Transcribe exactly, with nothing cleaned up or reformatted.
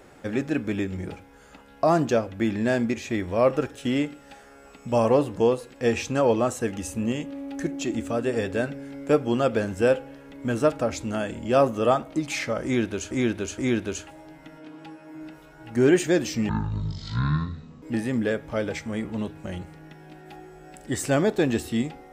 evlidir bilinmiyor. Ancak bilinen bir şey vardır ki Barozboz eşine olan sevgisini Kürtçe ifade eden ve buna benzer mezar taşına yazdıran ilk şairdir. İrdir, irdir. Görüş ve düşüncelerinizi bizimle paylaşmayı unutmayın. İslamiyet öncesi